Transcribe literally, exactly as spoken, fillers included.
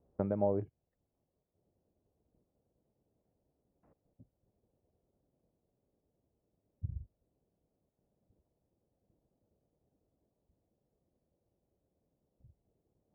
de móvil.